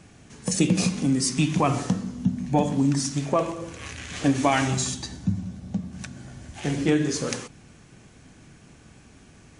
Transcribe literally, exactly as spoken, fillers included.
thick in this equal, both wings equal and varnished. And here this one.